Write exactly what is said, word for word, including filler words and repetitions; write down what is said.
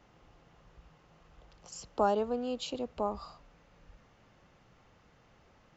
спаривание черепах